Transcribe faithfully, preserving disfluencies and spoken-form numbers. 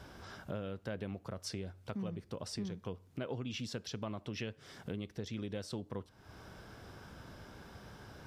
té demokracie. Takhle hmm. bych to asi hmm. řekl. Neohlíží se třeba na to, že někteří lidé jsou proti